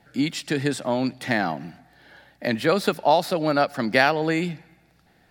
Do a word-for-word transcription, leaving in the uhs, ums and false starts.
each to his own town. And Joseph also went up from Galilee